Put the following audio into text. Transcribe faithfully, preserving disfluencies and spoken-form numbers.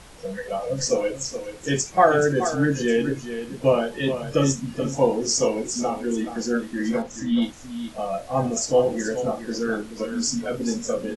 So it's it's hard, it's rigid, but it doesn't decompose, so it's not really preserved here. You don't see uh, on the skull here, it's not preserved, but you see evidence of it